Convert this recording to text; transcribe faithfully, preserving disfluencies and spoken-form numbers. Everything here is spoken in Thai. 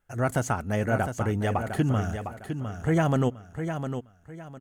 รัฐศาสตร์ในระดับปริญญาบัตรขึ้นมาพระยามโนพระยามโนพระยาม